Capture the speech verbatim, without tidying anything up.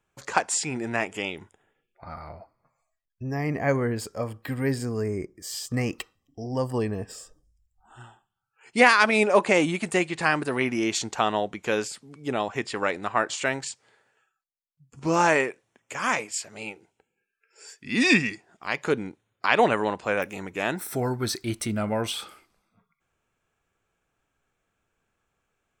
cutscene in that game. Wow. Nine hours of grisly snake loveliness. Yeah, I mean, okay, you can take your time with the radiation tunnel because, you know, hits you right in the heartstrings. But, guys, I mean, eee, I couldn't, I don't ever want to play that game again. Four was eighteen hours.